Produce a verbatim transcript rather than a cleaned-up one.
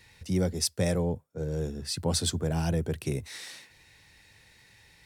che spero eh, si possa superare, perché